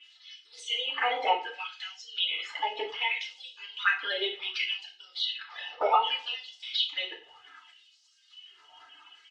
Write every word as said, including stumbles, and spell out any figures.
The city had a depth of one thousand meters in a comparatively unpopulated region of the ocean, where only large fish play with water.